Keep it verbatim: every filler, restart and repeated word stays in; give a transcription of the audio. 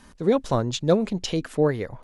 The real plunge no one can take for you.